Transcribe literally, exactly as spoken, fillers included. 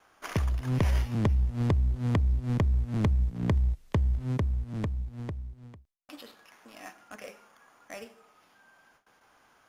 Just, yeah, okay. Ready?